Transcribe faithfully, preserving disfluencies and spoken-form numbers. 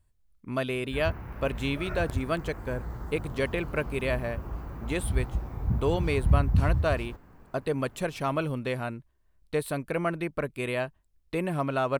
malaria ਪਰਜੀਵੀ ਦਾ ਜੀਵਨ ਚੱਕਰ ਇੱਕ ਜਟਿਲ ਪ੍ਰਕਿਰਿਆ ਹੈ ਜਿਸ ਵਿੱਚ ਦੋ ਮੇਜ਼ਬਾਨ ਥਣਧਾਰੀ ਅਤੇ ਮੱਛਰ ਸ਼ਾਮਲ ਹੁੰਦੇ ਹਨ ਤੇ ਸੰਕ੍ਰਮਣ ਦੀ ਪ੍ਰਕਿਰਿਆ ਤਿੰਨ ਹਮਲਾਵਰ